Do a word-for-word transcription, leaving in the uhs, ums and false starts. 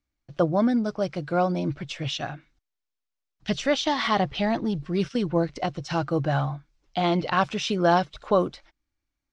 The woman looked like a girl named Patricia. Patricia had apparently briefly worked at the Taco Bell, and after she left, quote,